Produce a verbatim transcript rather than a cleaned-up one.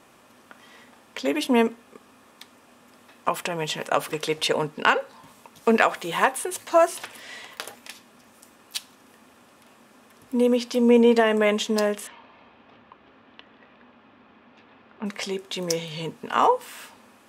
klebe ich mir auf drei Menschen jetzt aufgeklebt hier unten an. Und auch die Herzenspost nehme ich die Mini Dimensionals und klebe die mir hier hinten auf.